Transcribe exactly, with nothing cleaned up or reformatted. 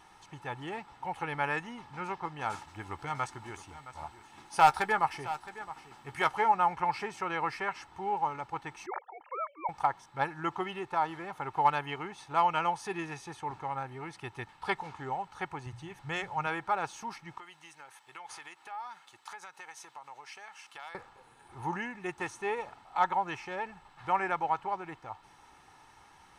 hospitalier contre les maladies nosocomiales, développer un masque biocide. Voilà. Ça a très bien marché. Ça a très bien marché. Et puis après, on a enclenché sur des recherches pour la protection anthrax. Ben, le Covid est arrivé, enfin le coronavirus. Là, on a lancé des essais sur le coronavirus qui étaient très concluants, très positifs, mais on n'avait pas la souche du Covid dix-neuf. Et donc, c'est l'État qui est très intéressé par nos recherches, qui a voulu les tester à grande échelle dans les laboratoires de l'État.